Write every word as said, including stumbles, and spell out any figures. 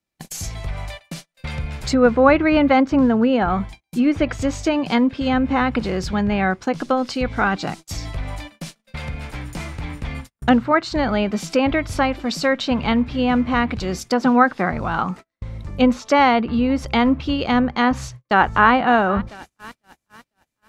To avoid reinventing the wheel, use existing N P M packages when they are applicable to your projects. Unfortunately, the standard site for searching N P M packages doesn't work very well. Instead, use N P M S dot I O